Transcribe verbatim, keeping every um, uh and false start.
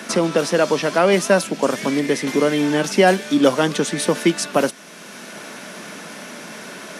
sea un tercer apoyacabezas, su correspondiente cinturón inercial y los ganchos ISOFIX para